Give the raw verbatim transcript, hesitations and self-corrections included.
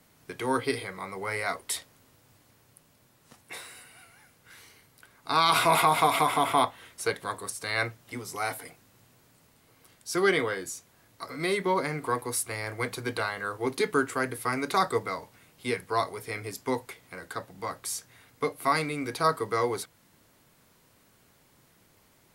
The door hit him on the way out. Ah ha ha ha ha ha ha, said Grunkle Stan. He was laughing. So anyways, Mabel and Grunkle Stan went to the diner while Dipper tried to find the Taco Bell. He had brought with him his book and a couple bucks. But finding the Taco Bell was